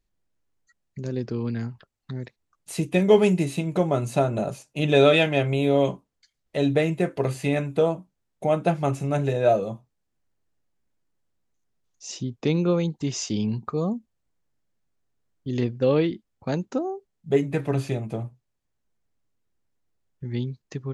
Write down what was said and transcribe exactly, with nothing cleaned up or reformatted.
Dale tú una. A ver. Si tengo veinticinco manzanas y le doy a mi amigo el veinte por ciento, ¿cuántas manzanas le he dado? Si tengo veinticinco y le doy, ¿cuánto? Veinte por ciento.